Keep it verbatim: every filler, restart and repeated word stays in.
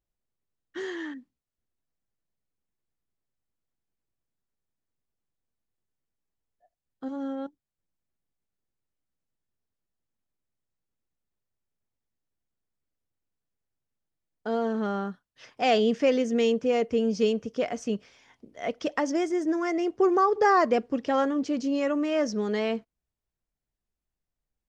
Aham. Aham. É, infelizmente é, tem gente que, assim, é que às vezes não é nem por maldade, é porque ela não tinha dinheiro mesmo, né?